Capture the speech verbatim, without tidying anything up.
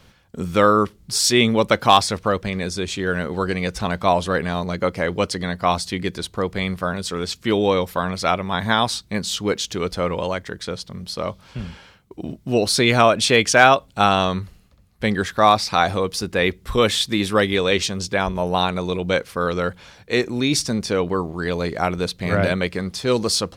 they're seeing what the cost of propane is this year, and we're getting a ton of calls right now. Like, okay, what's it going to cost to get this propane furnace or this fuel oil furnace out of my house and switch to a total electric system? So hmm. we'll see how it shakes out. Um, fingers crossed, high hopes that they push these regulations down the line a little bit further, at least until we're really out of this pandemic, right. until the supply